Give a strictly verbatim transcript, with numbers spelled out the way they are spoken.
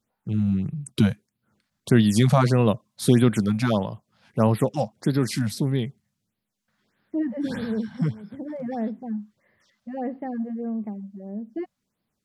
嗯，对，就是已经发生了，所以就只能这样了。然后说，哦，这就是宿命。对对对对对，真的有点像，有点像就这种感觉。所以